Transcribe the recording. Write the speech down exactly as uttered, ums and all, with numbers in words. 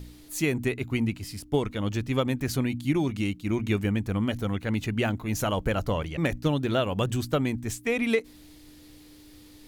e quindi che si sporcano oggettivamente sono i chirurghi, e i chirurghi ovviamente non mettono il camice bianco in sala operatoria, mettono della roba giustamente sterile